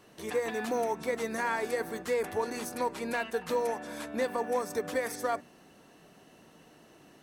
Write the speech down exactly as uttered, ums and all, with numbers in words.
Anymore, getting high every day, police knocking at the door. Never was the best rap.